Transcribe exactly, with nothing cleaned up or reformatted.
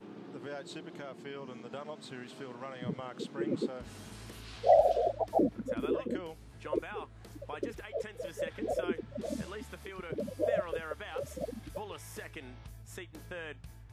the V eight Supercar field and the Dunlop Series field running on Mark Spring, so that's how they look. Cool. John Bower by just eight tenths of a second, so at least the field are there or thereabouts. Bullis second, Seaton third,